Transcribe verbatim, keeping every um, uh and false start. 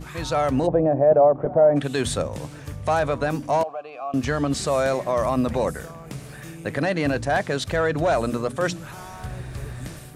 are moving ahead or preparing to do so, five of them already on German soil or on the border. The Canadian attack has carried well into the first